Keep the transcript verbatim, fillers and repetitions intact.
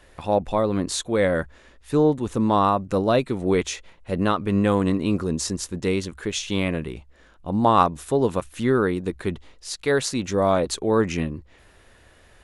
Hall Parliament Square, filled with a mob the like of which had not been known in England since the days of Christianity, a mob full of a fury that could scarcely draw its origin